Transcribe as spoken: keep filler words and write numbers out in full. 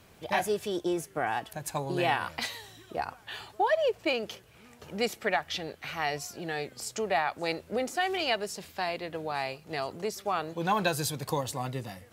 As that, if he is Brad. That's hilarious. Yeah. Yeah. Why do you think this production has, you know, stood out when, when so many others have faded away? Now, this one... Well, no one does this with the chorus line, do they?